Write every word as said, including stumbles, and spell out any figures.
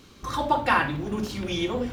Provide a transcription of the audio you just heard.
เขาประกาศอยู่ดูทีวีบ้างไหม